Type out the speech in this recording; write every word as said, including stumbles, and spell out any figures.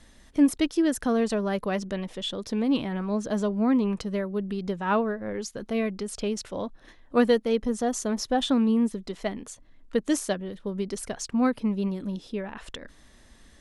Conspicuous colors are likewise beneficial to many animals as a warning to their would-be devourers that they are distasteful, or that they possess some special means of defense, but this subject will be discussed more conveniently hereafter.